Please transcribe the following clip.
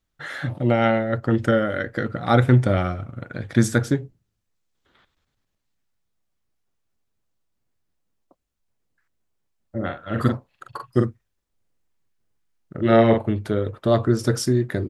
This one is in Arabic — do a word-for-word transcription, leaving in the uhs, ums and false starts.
انا كنت ك- عارف انت كريزي تاكسي. انا كنت كنت انا كنت كنت بلعب كريزي تاكسي. كان